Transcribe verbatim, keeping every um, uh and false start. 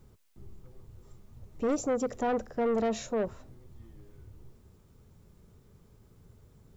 песня диктант кондрашов